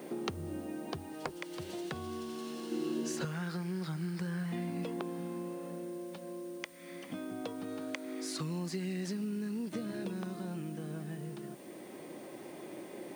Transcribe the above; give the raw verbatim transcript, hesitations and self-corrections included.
сағынғандай сол сезімнің дәмі